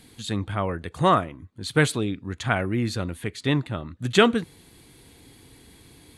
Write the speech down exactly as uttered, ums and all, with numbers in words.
purchasing power decline, especially retirees on a fixed income. The jump in